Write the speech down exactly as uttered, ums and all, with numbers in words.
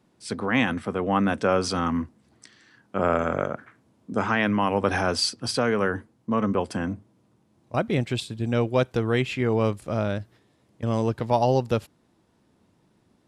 it's a grand for the one that does um, uh, the high-end model that has a cellular modem built in. Well, I'd be interested to know what the ratio of, uh, you know, look of all of the